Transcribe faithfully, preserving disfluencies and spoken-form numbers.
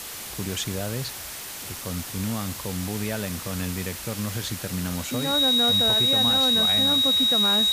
curiosidades que continúan con Woody Allen, con el director. No sé si terminamos hoy. No, no, no, todavía no, nos queda un poquito más.